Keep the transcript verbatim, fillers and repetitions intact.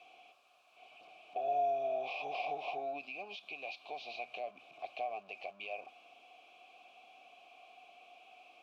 o, o, o digamos que las cosas acab- acaban de cambiar